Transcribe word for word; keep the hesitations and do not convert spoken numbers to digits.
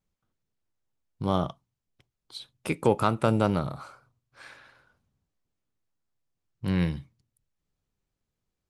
まあ、結構簡単だな。うん。